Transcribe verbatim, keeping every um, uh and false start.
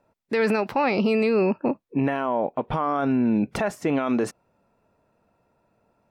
there was no point. He knew. Now, upon testing on this